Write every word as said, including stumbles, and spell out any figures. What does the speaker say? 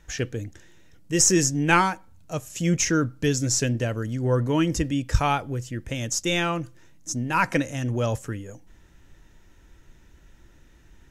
shipping. This is not a future business endeavor. You are going to be caught with your pants down. It's not going to end well for you.